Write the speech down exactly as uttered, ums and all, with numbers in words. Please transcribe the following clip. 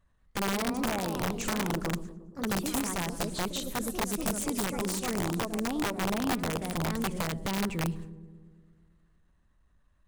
The land lay in a triangle, on two sides of which was a considerable stream that remained right at the third boundary.